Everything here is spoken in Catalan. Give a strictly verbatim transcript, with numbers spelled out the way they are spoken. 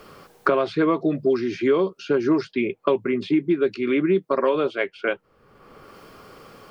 que la seva composició s'ajusti al principi d'equilibri per raó de sexe.